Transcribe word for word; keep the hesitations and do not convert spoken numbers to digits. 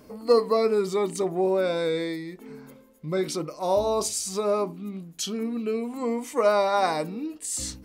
The runners runs away, makes an awesome two new friends.